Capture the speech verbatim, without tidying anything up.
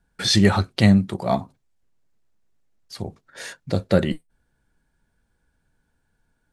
不思議発見とか、そう、だったり、